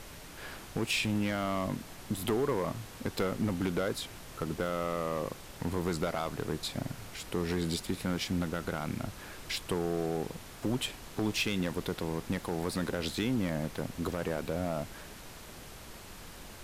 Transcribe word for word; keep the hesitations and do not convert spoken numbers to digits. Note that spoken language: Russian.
Очень здорово это наблюдать, когда вы выздоравливаете, что жизнь действительно очень многогранна, что путь получения вот этого вот некого вознаграждения, это говоря, да,